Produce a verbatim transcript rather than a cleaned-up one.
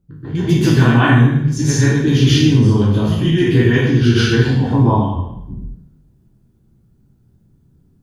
Kritiker meinen, es hätte nicht geschehen sollen, da viele gerätliche Schwächen offenbaren.